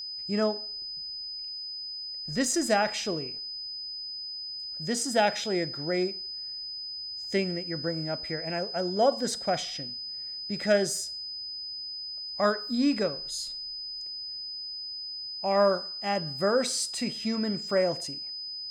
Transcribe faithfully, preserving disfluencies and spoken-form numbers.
You know, this is actually, this is actually a great thing that you're bringing up here. And I, I love this question because our egos are adverse to human frailty.